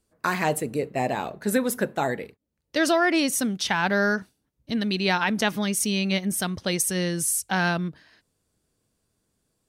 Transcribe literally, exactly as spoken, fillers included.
I had to get that out because it was cathartic. There's already some chatter in the media. I'm definitely seeing it in some places. Um,